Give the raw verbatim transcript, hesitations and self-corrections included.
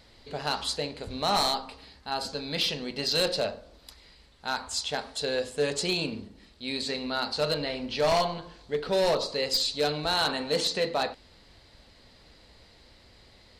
Perhaps think of Mark as the missionary deserter. Acts chapter thirteen, using Mark's other name, John, records this young man enlisted by